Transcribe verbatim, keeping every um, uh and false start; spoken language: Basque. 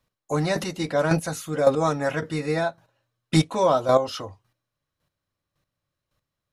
Oñatitik Arantzazura doan errepidea pikoa da oso.